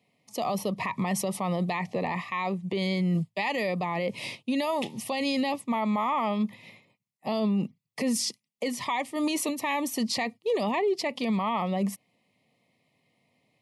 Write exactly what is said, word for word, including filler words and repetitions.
to also pat myself on the back that I have been better about it. You know, funny enough, my mom, um, because it's hard for me sometimes to check, you know, how do you check your mom? Like,